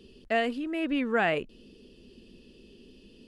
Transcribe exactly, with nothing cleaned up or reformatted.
Uh, he may be right.